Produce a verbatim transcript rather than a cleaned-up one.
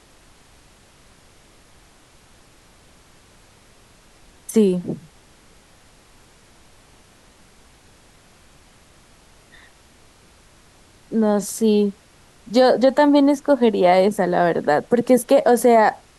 Sí, no, sí. Yo, yo también escogería esa, la verdad, porque es que, o sea,